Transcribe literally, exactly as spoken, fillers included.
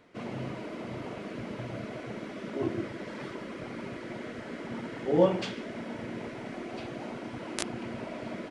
bốn